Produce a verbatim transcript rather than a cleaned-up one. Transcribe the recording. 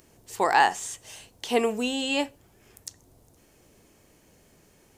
for us? Can we